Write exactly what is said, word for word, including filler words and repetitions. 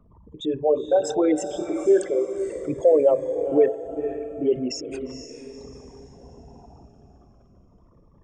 which is one of the best ways to keep a clear coat from pulling up with the adhesive.